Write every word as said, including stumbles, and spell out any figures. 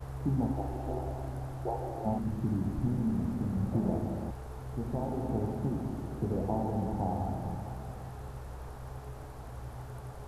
Uma